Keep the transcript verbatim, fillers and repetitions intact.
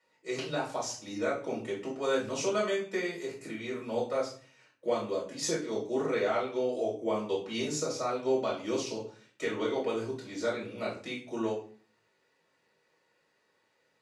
es la facilidad con que tú puedes no solamente escribir notas cuando a ti se te ocurre algo o cuando piensas algo valioso que luego puedes utilizar en un artículo